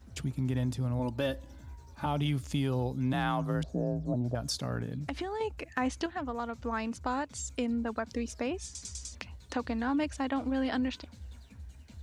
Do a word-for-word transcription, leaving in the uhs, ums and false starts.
which we can get into in a little bit. How do you feel now versus when you got started? I feel like I still have a lot of blind spots in the Web three space. Tokenomics, I don't really understand